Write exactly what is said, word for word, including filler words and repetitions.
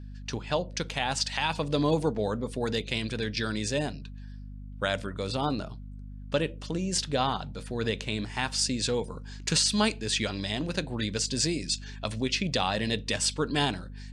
to help to cast half of them overboard before they came to their journey's end. Bradford goes on, though. But it pleased God, before they came half seas over, to smite this young man with a grievous disease, of which he died in a desperate manner,